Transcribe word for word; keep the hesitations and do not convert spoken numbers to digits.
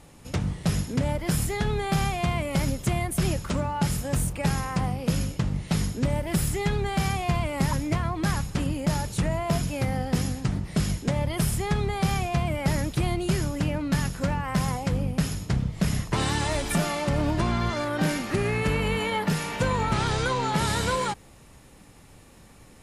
Medicine man, you dance me across the sky. Medicine man, now my feet are dragging. Medicine man, can you hear my cry? I don't wanna be the one, the one, the one.